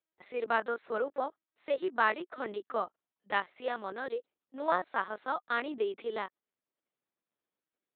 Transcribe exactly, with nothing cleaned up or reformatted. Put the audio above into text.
ଆଶୀର୍ବାଦ ସ୍ୱରୂପ ସେହି ବାଡ଼ି ଖଣ୍ଡିକ ଦାସିଆ ମନରେ ନୂଆ ସାହସ ଆଣି ଦେଇଥିଲା।